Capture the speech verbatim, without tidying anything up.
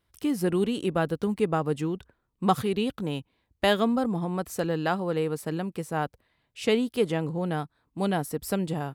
کہ ضروری عبادتوں کے باوجود مخیریق نے پیغمبر محمد صلی اللہ علیہ وسلم کے ساتھ شریک جنگ ہونا مناسب سمجھا ۔